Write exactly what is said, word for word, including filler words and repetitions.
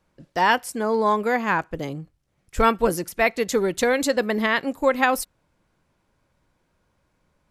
But that's no longer happening. Trump was expected to return to the Manhattan courthouse